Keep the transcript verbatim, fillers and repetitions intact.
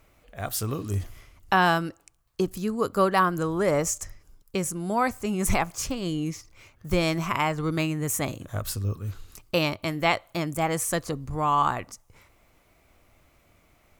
Absolutely. Um, if you would go down the list, it's more things have changed than has remained the same. Absolutely. And and that and that is such a broad